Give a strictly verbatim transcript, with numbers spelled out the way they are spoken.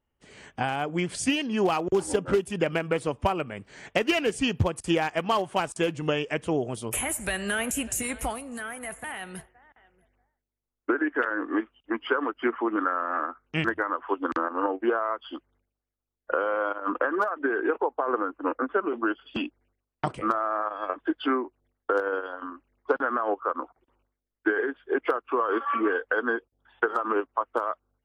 Uh, we've seen you are uh, separating the members of parliament. Again, see Potia, a mouth fast judgment at all. Hesben ninety-two point nine F M. Very kind, which I'm a chief food in a Megana food in a we are um, and not the Yoko Parliament, and celebrate see. Okay. Now, situ, um, Senna Okano. There is a tractor is here, and it's a pata.